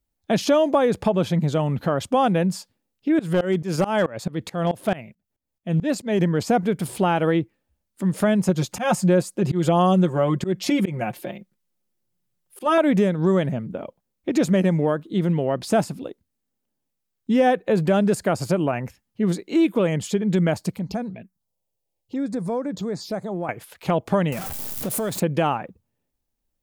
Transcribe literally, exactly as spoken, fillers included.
As shown by his publishing his own correspondence, he was very desirous of eternal fame, and this made him receptive to flattery from friends such as Tacitus that he was on the road to achieving that fame. Flattery didn't ruin him, though. It just made him work even more obsessively. Yet, as Dunn discusses at length, he was equally interested in domestic contentment. He was devoted to his second wife, Calpurnia. The first had died.